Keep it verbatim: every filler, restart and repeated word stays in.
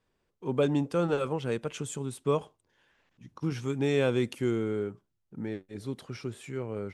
Au badminton, avant, j'avais pas de chaussures de sport. Du coup, je venais avec euh, mes autres chaussures. euh,